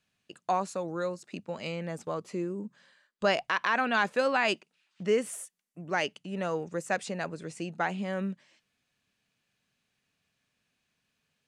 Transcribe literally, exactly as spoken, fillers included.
also reels people in as well too. But I, I don't know. I feel like this, like, you know, reception that was received by him